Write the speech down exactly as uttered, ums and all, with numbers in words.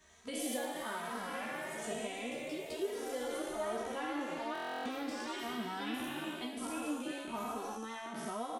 This is our podcast, okay? Do you still suppose that I'm online and seeing the apostles of my asshole?